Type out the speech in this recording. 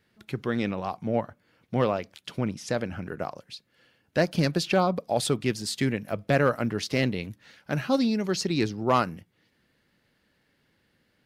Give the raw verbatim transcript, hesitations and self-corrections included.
could bring in a lot more, more like twenty-seven hundred dollars. That campus job also gives the student a better understanding on how the university is run.